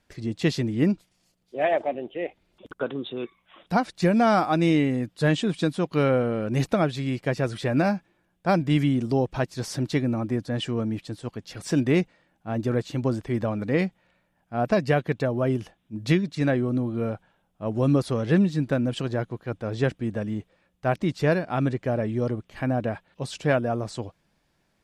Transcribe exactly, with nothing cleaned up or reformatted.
특히 최신인 야야 가든지 가든지 다프잖아 아니 전수 전수 그 내당 앞지기 가샤주잖아 단 디비 로 파치 섬체가 나데 전수와 미전수 그 쳤는데 안저라 침보즈 되다오는데 아다 자크타 와일 지지나 요노가 원모소 림진다 납석 자크 카타 저피달이 다티 체르 아메리카라 유럽 캐나다 오스트레일리아 라소